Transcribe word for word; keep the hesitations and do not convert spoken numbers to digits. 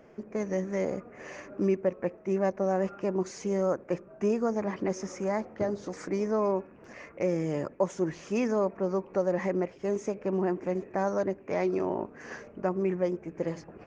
que desde mi perspectiva, toda vez que hemos sido testigos de las necesidades que han sufrido eh, o surgido producto de las emergencias que hemos enfrentado en este año dos mil veintitrés.